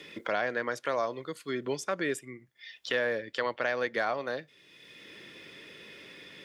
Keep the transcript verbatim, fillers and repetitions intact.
praia, né? Mas pra lá eu nunca fui. Bom saber, assim, que é, que é uma praia legal, né?